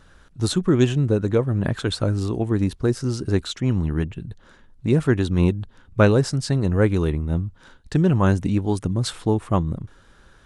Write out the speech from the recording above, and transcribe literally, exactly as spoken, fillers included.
The supervision that the government exercises over these places is extremely rigid. The effort is made, by licensing and regulating them, to minimize the evils that must flow from them.